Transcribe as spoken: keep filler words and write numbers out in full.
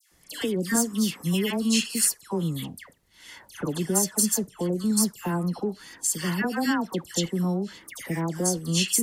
je jedna z mých nejranějších vzpomínek. Probudila jsem se z poledního spánku zahradaná pod peřinou, která byla z něčí